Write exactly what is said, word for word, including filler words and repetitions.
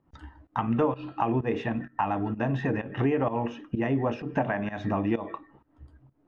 Ambdós al·ludeixen a l'abundància de rierols i aigües subterrànies del lloc.